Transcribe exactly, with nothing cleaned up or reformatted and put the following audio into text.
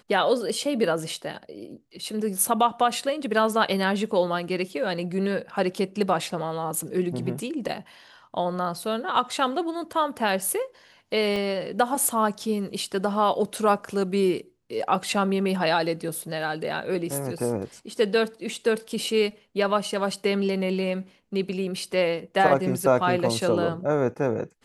Ya o şey biraz işte e, şimdi sabah başlayınca biraz daha enerjik olman gerekiyor. Hani günü hareketli başlaman lazım. Ölü Hı gibi hı. değil de. Ondan sonra akşamda bunun tam tersi e, daha sakin işte daha oturaklı bir e, akşam yemeği hayal ediyorsun herhalde yani öyle Evet, istiyorsun. evet. İşte dört üç dört kişi yavaş yavaş demlenelim ne bileyim işte Sakin derdimizi sakin konuşalım. paylaşalım. Evet, evet.